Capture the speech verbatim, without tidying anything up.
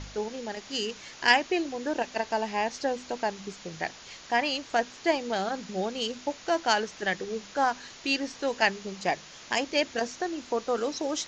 ధోని మనకి ఐపీఎల్ ముందు రకరకాల హెయిర్ స్టైల్స్‌తో కనిపిస్తుంటాడు. కానీ ఫస్ట్ టైమ్ ధోని హుక్కా కాలుస్తున్నట్టు, హుక్కా పీలుస్తూ కనిపించాడు. అయితే ప్రస్తుతం ఈ ఫోటోలో సోషల్